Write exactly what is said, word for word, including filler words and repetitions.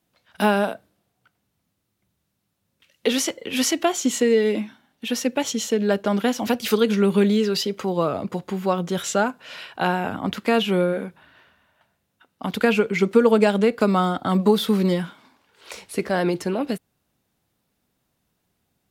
Euh, je sais, je sais pas si c'est, je sais pas si c'est de la tendresse. En fait, il faudrait que je le relise aussi pour pour pouvoir dire ça. Euh, en tout cas, je, en tout cas, je, je peux le regarder comme un, un beau souvenir. C'est quand même étonnant parce